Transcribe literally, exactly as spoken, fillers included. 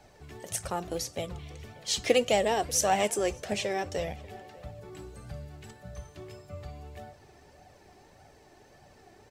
That's compost bin. She couldn't get up, so I had to like push her up there.